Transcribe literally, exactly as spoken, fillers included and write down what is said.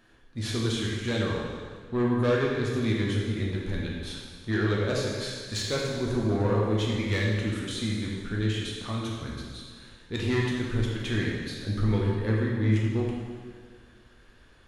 The Solicitors General were regarded as the leaders of the Independents. The Earl of Essex, disgusted with the war of which he began to foresee the pernicious consequences, adhered to the Presbyterians and promoted every reasonable